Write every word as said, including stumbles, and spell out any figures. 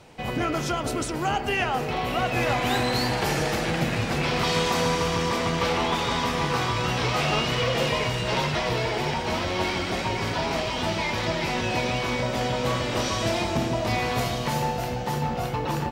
Up here on the drums, Mister Rod Dion. Rod Dion.